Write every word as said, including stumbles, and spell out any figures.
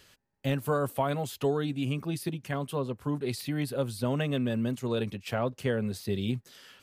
And for our final story, the Hinckley City Council has approved a series of zoning amendments relating to child care in the city.